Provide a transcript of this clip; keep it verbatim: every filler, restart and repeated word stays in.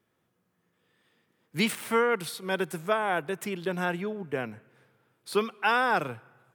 Vi föds med ett värde till den här jorden som är